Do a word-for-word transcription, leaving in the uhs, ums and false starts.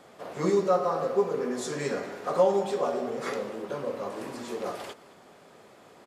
ရိုးရိုးသားသားနဲ့ပုံမှန်နဲ့ဆွေးနွေးတာအကောင်းဆုံးဖြစ်ပါလိမ့်မယ်ဆိုတော့ဒီတမ်းတော်တာဘူးဦးစီးချုပ်က